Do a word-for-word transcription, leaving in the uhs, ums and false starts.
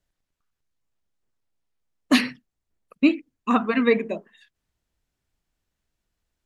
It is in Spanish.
Sí. Ah, perfecto.